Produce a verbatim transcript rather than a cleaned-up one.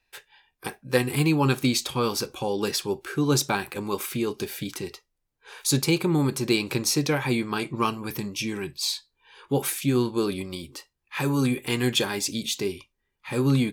then any one of these toils that Paul lists will pull us back and we'll feel defeated. So take a moment today and consider how you might run with endurance. What fuel will you need? How will you energize each day? How will you